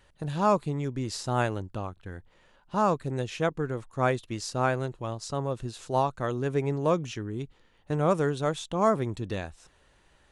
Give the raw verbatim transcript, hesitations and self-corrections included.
And how can you be silent, Doctor? How can the shepherd of Christ be silent while some of his flock are living in luxury and others are starving to death?